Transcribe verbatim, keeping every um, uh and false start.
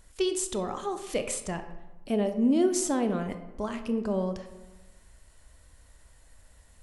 Feed store all fixed up, and a new sign on it, black and gold.